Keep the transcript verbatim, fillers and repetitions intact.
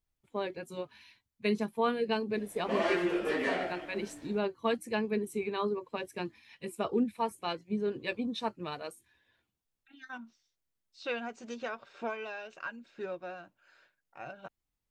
folgt. Also wenn ich nach vorne gegangen bin, ist sie auch nach vorne gegangen. Wenn ich über Kreuz gegangen bin, ist sie genauso über Kreuz gegangen. Es war unfassbar. Wie so ein, ja, wie ein Schatten war das. Ja, schön. Hat sie dich auch voll als Anführer äh,